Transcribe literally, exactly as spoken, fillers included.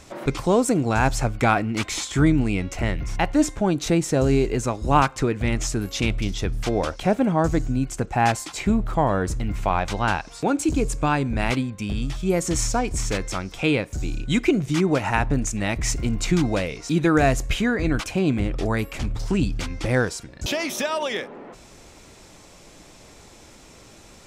The closing laps have gotten extremely intense. At this point, Chase Elliott is a lock to advance to the championship four. Kevin Harvick needs to pass two cars in five laps. Once he gets by Matty D, he has his sights set on K F B. You can view what happens next in two ways, either as pure entertainment or a complete embarrassment. Chase Elliott